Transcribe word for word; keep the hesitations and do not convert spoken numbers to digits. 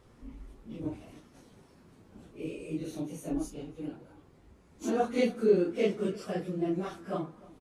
du bon père et, et de son testament spirituel encore. Alors quelques, quelques traits tout de même marquants